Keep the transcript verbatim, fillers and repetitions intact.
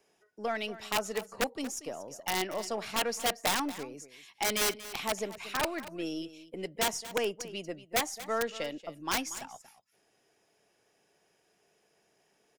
learning positive coping skills and also how to set boundaries. And it has empowered me in the best way to be the best version of myself.